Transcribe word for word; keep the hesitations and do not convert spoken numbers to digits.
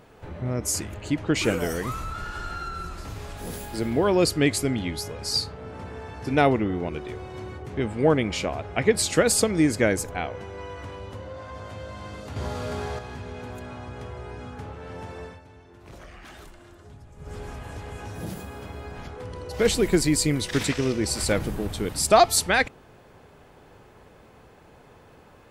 Let's see. Keep crescendoing. Because it more or less makes them useless. So now what do we want to do? We have Warning Shot. I could stress some of these guys out. Especially because he seems particularly susceptible to it. Stop smacking!